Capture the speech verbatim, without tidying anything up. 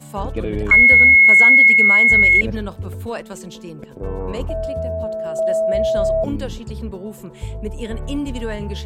fort und mit anderen versandet die gemeinsame Ebene noch bevor etwas entstehen kann. Make It Click, der Podcast, lässt Menschen aus unterschiedlichen Berufen mit ihren individuellen Geschichten